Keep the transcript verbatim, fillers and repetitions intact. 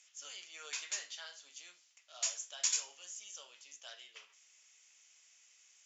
So if you were given a chance, would you uh, study overseas or would you study local?